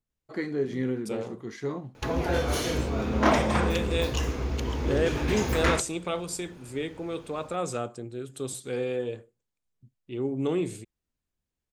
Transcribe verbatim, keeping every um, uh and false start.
Caindo dinheiro ali debaixo do colchão? É, é, é, é brincando assim para você ver como eu tô atrasado, entendeu? Eu, tô, é, eu não envio